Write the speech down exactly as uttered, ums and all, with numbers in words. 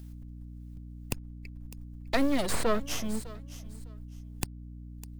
Enye sɔtsu.